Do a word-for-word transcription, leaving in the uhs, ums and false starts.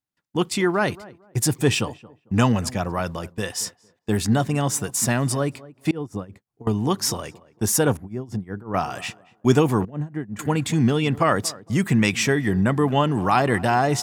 Look to your right. It's official. No one's got a ride like this. There's nothing else that sounds like, feels like, or looks like the set of wheels in your garage. With over one hundred twenty-two million parts, you can make sure your number one ride or die